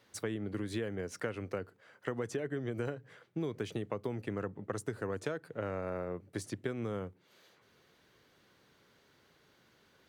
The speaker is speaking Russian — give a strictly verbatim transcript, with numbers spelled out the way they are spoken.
своими друзьями, скажем так, работягами, да, ну, точнее, потомками простых работяг, постепенно